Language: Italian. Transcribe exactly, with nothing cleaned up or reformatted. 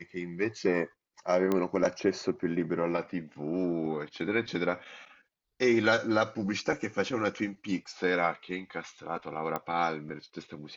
che invece avevano quell'accesso più libero alla T V, eccetera, eccetera. E la, la pubblicità che facevano a Twin Peaks era che è incastrato Laura Palmer, tutta questa